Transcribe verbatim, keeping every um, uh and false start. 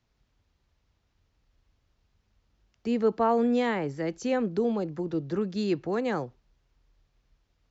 ты выполняй затем думать будут другие понял